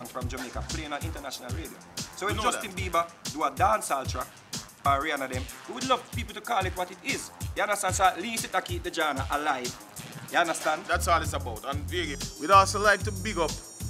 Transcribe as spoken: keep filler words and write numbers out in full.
from Jamaica playing on international radio. So when Justin Bieber do a dancehall track, or Rihanna them, we would love people to call it what it is. You understand? So at least it keep the genre alive. You understand? That's all it's about. And we would also like to big up